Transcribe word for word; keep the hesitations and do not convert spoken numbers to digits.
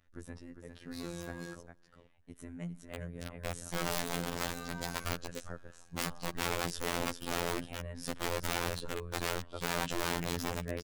presented a curious spectacle. Its immense area was so large to purpose. Multiple cannon supports those of the